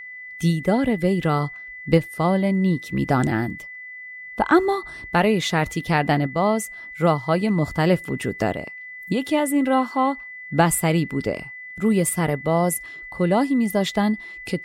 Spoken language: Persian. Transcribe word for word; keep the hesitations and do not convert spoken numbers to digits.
دیدار وی را به فال نیک می دانند. و اما برای شرطی کردن باز راه‌های مختلف وجود داره. یکی از این راه‌ها بصری بوده. روی سر باز کلاهی می‌ذاشتن که